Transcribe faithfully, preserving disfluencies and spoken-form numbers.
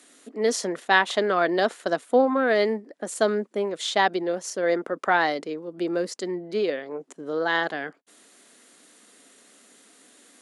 Neatness and fashion are enough for the former, and a something of shabbiness or impropriety will be most endearing to the latter.